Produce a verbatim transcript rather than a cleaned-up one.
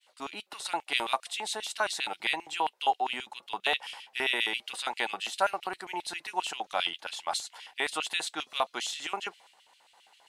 いっ都さん県ワクチン接種体制の現状ということで、えー、いっ都さん県の自治体の取り組みについてご紹介いたします。えー、そしてスクープアップしちじよんじゅっ